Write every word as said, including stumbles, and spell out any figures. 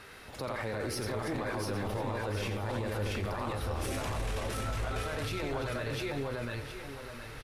طرح رئيس الحكومة حول المفاوضات الاجتماعية الخارجية ولا ملكية ولا ملكية